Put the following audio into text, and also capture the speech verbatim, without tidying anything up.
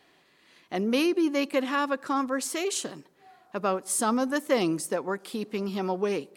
And maybe they could have a conversation about some of the things that were keeping him awake.